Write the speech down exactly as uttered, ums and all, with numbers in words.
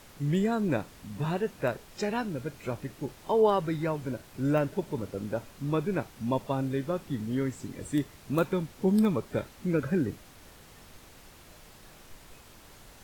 ꯃꯤꯌꯥꯝꯅ ꯚꯥꯔꯠꯇ ꯆꯔꯥꯡꯅꯕ ꯇ꯭ꯔꯥꯐꯤꯛꯄꯨ ꯑꯋꯥꯕ ꯌꯥꯎꯗꯅ ꯂꯥꯟꯊꯣꯛꯄ ꯃꯇꯝꯗ ꯃꯗꯨꯅ ꯃꯄꯥꯟ ꯂꯩꯕꯥꯛꯀꯤ ꯃꯤꯑꯣꯏꯁꯤꯡ ꯑꯁꯤ ꯃꯇꯝ ꯄꯨꯝꯅꯃꯛꯇ ꯉꯛꯍꯜꯂꯤ꯫